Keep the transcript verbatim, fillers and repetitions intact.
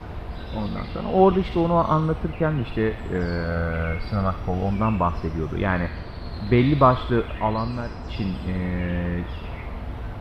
Ondan sonra orada işte onu anlatırken işte e, Snemakov ondan bahsediyordu. Yani belli başlı alanlar için e,